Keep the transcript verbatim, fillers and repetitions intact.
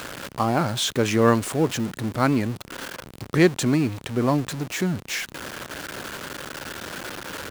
I ask, as your unfortunate companion appeared to me to belong to the church.